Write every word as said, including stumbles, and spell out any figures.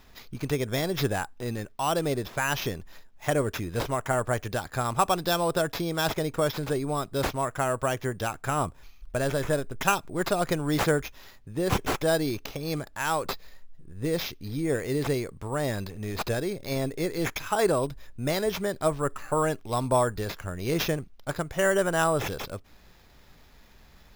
You can take advantage of that in an automated fashion. Head over to the smart chiropractor dot com. Hop on a demo with our team. Ask any questions that you want. the smart chiropractor dot com. But as I said at the top, we're talking research. This study came out this year. It is a brand new study, and it is titled Management of Recurrent Lumbar Disc Herniation, a Comparative Analysis of